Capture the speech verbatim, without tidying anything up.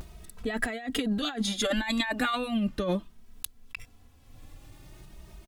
Yakayake doa dzidzɔ na nyagãwo ŋutɔ.